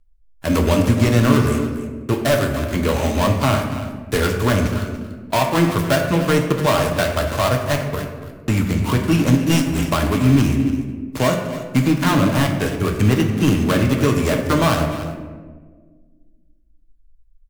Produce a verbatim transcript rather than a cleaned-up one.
And the ones who get in early, so everyone can go home on time. There's Grainger, offering professional-grade supplies backed by product experts, so you can quickly and easily find what you need. Plus, you can count on access to a committed team ready to go the extra mile.